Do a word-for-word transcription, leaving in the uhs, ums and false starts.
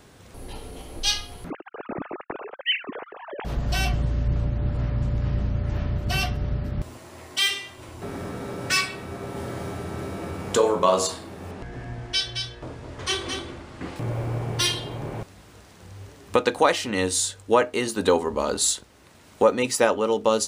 Dover Buzz. But the question is, what is the Dover Buzz? What makes that little buzz